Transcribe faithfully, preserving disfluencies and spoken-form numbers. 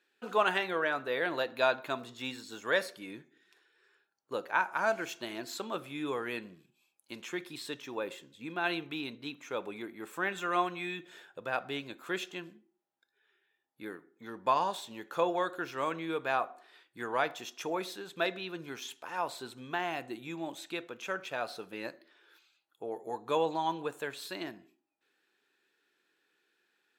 I'm going to hang around there and let God come to Jesus' rescue. Look, I, I understand some of you are in, in tricky situations. You might even be in deep trouble. Your, your friends are on you about being a Christian. Your, your boss and your coworkers are on you about your righteous choices. Maybe even your spouse is mad that you won't skip a church house event or, or go along with their sin.